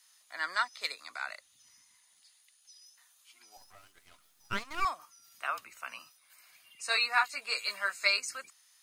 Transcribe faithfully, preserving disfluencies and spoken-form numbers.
And I'm not kidding about it. She can walk right into him. I know. That would be funny. So you have to get in her face with